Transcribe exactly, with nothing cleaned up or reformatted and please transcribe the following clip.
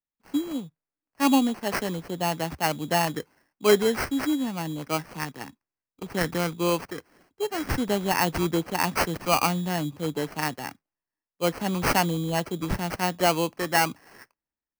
تمام کسانی که در دفتر بودند با دلسوزی به من نگاه کردند. یکی دار گفت ببخشید اگه عجیبه که عکست رو آنلاین پیدا کردم. با کمی صمیمیت بیش از حد جواب دادم